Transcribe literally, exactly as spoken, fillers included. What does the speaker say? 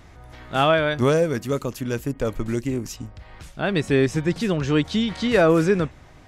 Ah ouais, ouais. Ouais, bah tu vois, quand tu l'as fait, t'es un peu bloqué aussi. Ouais, mais c'était qui dans le jury? Qui, qui a osé ne